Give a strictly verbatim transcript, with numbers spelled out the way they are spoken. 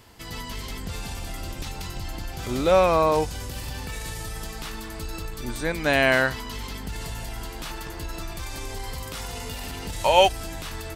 Hello? Who's in there? Oh!